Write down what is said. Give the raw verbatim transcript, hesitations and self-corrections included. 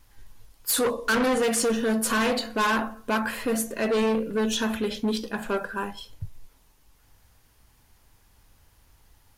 Zu angelsächsischer Zeit war Buckfast Abbey wirtschaftlich nicht erfolgreich.